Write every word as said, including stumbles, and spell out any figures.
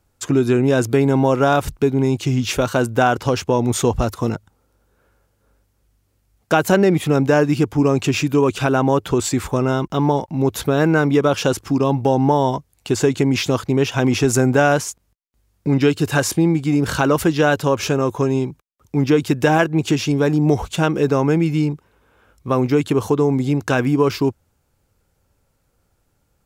اسکلودرمی از بین ما رفت بدون اینکه هیچ وقت از دردهاش با همون صحبت کنه. قطعا نمیتونم دردی که پوران کشید رو با کلمات توصیف کنم، اما مطمئنم یه بخش از پوران با ما کسایی که میشناختیمش همیشه زنده است. اونجایی که تصمیم میگیریم خلاف جهت آبشنا کنیم، اونجایی که درد میکشیم ولی محکم ادامه میدیم و اونجایی که به خودمون میگیم قوی باش و